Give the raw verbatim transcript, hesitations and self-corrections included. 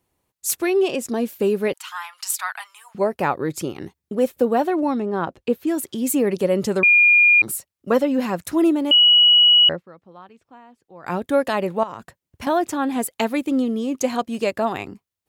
Spring is my favorite time to start a new workout routine. With the weather warming up, it feels easier to get into the things. Whether you have twenty minutes for a Pilates class or outdoor guided walk, Peloton has everything you need to help you get going.